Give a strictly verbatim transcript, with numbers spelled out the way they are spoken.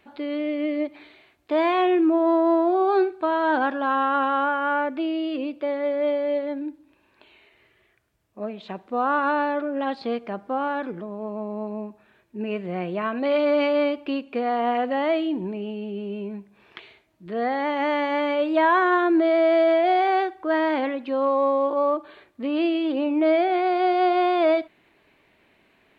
Tel mon parla di te. Oi sa parla se che parlo, mi deia me chi che dei mi. Deia me quel giovine